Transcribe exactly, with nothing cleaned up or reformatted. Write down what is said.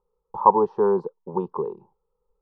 Publishers Weekly.